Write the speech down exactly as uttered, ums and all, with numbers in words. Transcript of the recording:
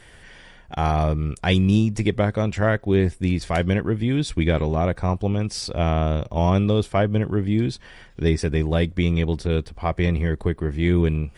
Um, I need to get back on track with these five-minute reviews. We got a lot of compliments uh, on those five-minute reviews. They said they like being able to, to pop in here, a quick review, and